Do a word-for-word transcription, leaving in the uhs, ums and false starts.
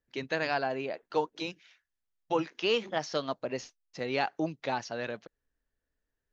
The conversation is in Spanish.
¿Quién te regalaría? ¿Con quién? ¿Por qué razón aparecería un casa de repente?